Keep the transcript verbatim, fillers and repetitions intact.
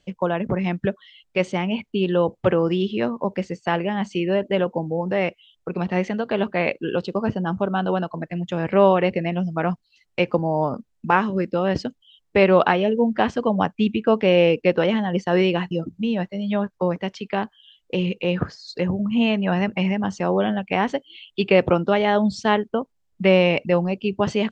escolares, por ejemplo, que sean estilo prodigios o que se salgan así de, de lo común de, porque me estás diciendo que los que los chicos que se están formando, bueno, cometen muchos errores, tienen los números eh, como bajos y todo eso, pero ¿hay algún caso como atípico que, que tú hayas analizado y digas, Dios mío, este niño o esta chica es, es, es un genio, es, de- es demasiado bueno en lo que hace y que de pronto haya dado un salto de, de un equipo así